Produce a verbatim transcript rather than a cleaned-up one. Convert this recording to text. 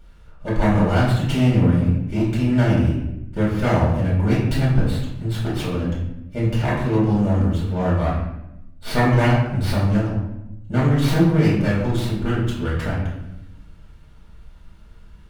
Upon the last of January, eighteen ninety, there fell in a great tempest in Switzerland incalculable numbers of larvae, some black and some yellow, numbers so great that hosts of birds were attracted.